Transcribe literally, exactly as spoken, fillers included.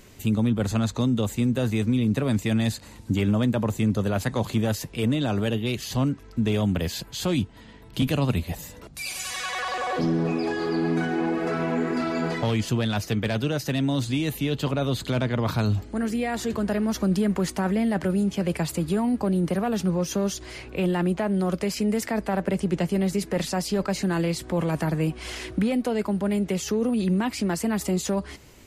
cinco mil personas con doscientas diez mil intervenciones y el noventa por ciento de las acogidas en el albergue son de hombres. Soy Quique Rodríguez. Hoy suben las temperaturas, tenemos dieciocho grados. Clara Carvajal. Buenos días, hoy contaremos con tiempo estable en la provincia de Castellón, con intervalos nubosos en la mitad norte, sin descartar precipitaciones dispersas y ocasionales por la tarde. Viento de componente sur y máximas en ascenso